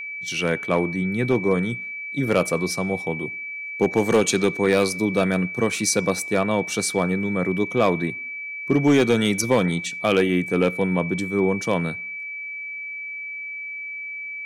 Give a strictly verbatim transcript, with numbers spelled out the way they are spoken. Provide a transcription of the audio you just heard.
że Klaudii nie dogoni i wraca do samochodu. Po powrocie do pojazdu Damian prosi Sebastiana o przesłanie numeru do Klaudii. Próbuje do niej dzwonić, ale jej telefon ma być wyłączony.